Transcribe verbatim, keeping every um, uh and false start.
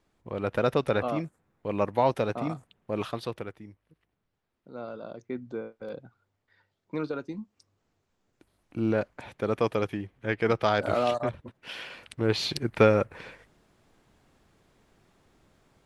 ولا تلاتة وتلاتين اه ولا أربعة وتلاتين اه ولا خمسة وتلاتين؟ لا لا اكيد آه، اتنين وتلاتين. لا، تلاتة وتلاتين. هي كده تعادل. آه. ماشي انت.